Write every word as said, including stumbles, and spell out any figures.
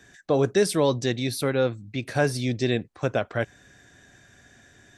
But with this role, did you sort of, because you didn't put that pressure